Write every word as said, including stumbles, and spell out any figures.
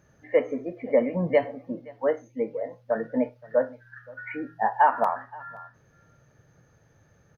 Il fait ses études à l'université Wesleyan dans le Connecticut, puis à Harvard.